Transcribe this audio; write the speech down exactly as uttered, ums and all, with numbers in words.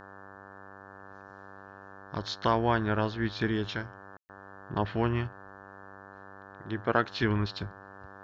Отставание развития речи на фоне гиперактивности.